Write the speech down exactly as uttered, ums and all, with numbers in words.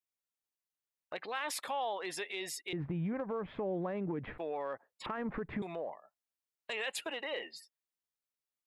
Like, last call is is is the universal language for time for two more. Like, that's what it is.